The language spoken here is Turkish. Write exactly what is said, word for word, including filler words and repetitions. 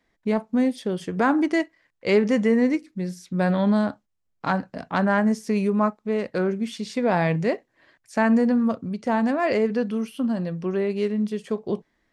Yapmaya çalışıyor. Ben bir de evde denedik biz. Ben ona an- anneannesi yumak ve örgü şişi verdi. Sen dedim bir tane ver evde dursun hani buraya gelince çok